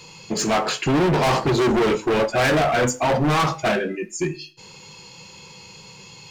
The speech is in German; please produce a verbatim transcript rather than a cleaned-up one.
Das Wachstum brachte sowohl Vorteile als auch Nachteile mit sich.